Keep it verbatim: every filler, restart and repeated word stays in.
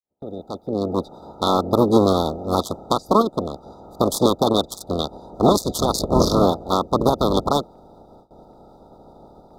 какими-нибудь а, другими, значит, постройками, в том числе и коммерческими, мы сейчас уже а, подготовили проект